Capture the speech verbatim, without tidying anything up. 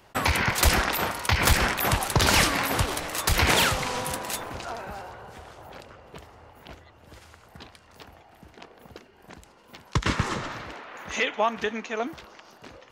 Hit one, didn't kill him.